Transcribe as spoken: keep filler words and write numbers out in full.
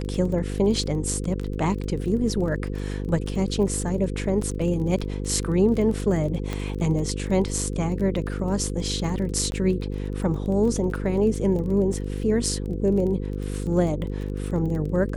Killer finished and stepped back to view his work, but catching sight of Trent's bayonet, screamed and fled. And as Trent staggered across the shattered street, from holes and crannies in the ruins, fierce women fled from their work